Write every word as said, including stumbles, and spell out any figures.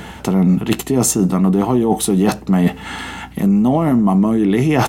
den riktiga sidan, och det har ju också gett mig enorma möjligheter